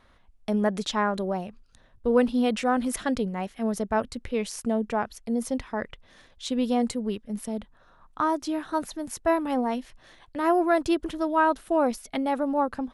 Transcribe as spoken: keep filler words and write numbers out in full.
and led the child away. But when he had drawn his hunting knife and was about to pierce Snowdrop's innocent heart, she began to weep and said, "Ah, dear huntsman, spare my life, and I will run deep into the wild forest and never more come